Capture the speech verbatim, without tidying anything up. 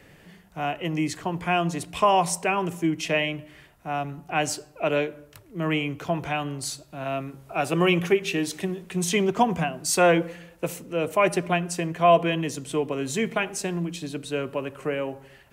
uh, in these compounds is passed down the food chain um, as other marine compounds, um, as a marine creatures can consume the compounds. So the, the phytoplankton carbon is absorbed by the zooplankton, which is absorbed by the krill,